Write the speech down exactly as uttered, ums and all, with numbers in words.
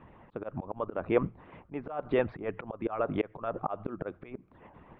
Mohammed Rahim, Nisar James ஏற்றுமதியாளர் இயக்குனர் Abdul rugby,